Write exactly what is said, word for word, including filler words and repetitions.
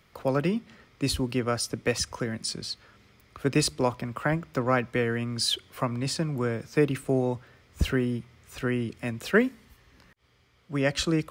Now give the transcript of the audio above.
quality, this will give us the best clearances. For this block and crank, the right bearings from Nissan were thirty-four, three, three and three. We actually